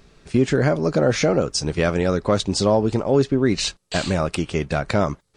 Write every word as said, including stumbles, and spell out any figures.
future, have a look at our show notes. And if you have any other questions at all, we can always be reached at mail at geekade dot com.